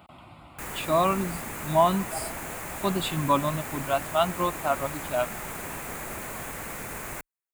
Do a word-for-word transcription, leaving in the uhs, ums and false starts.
چارلز مانتس خودش این بالون قدرتمند رو طراحی کرد.